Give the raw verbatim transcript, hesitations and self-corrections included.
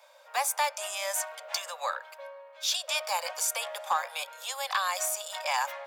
Best ideas do the work. She did that at the State Department U N I C E F